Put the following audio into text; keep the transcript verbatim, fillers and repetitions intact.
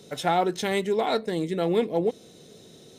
a child to change a lot of things. You know, when a woman